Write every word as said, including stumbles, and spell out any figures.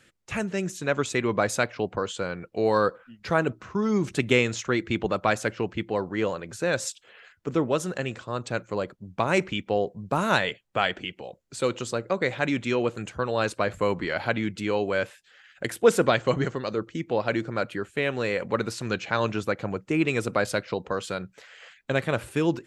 ten things to never say to a bisexual person, or trying to prove to gay and straight people that bisexual people are real and exist. But there wasn't any content for like bi people by bi people. So it's just like, okay, how do you deal with internalized biphobia? How do you deal with explicit biphobia from other people? How do you come out to your family? What are the, some of the challenges that come with dating as a bisexual person? And I kind of filled